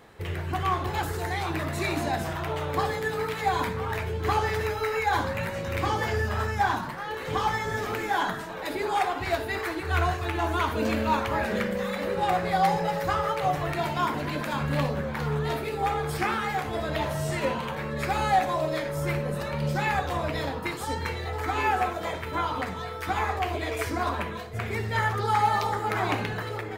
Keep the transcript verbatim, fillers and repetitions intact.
Come on, bless the name of Jesus. Hallelujah. Hallelujah. Hallelujah. Hallelujah. If you want to be a victor, you got to open your mouth and give God praise. If you want to be an overcomer, open your mouth and give God glory. If you want to triumph over that sin, triumph over that sickness, triumph over that addiction, triumph over that problem, triumph over that trouble, give God glory.